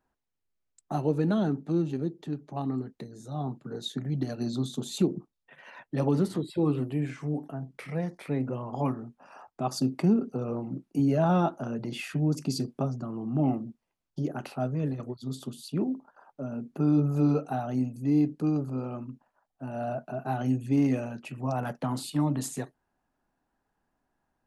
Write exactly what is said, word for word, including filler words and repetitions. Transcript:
En revenant un peu, je vais te prendre notre exemple, celui des réseaux sociaux. Les réseaux sociaux aujourd'hui jouent un très très grand rôle parce que euh, il y a euh, des choses qui se passent dans le monde qui, à travers les réseaux sociaux, euh, peuvent arriver, peuvent euh, euh, arriver, euh, tu vois, à l'attention de certains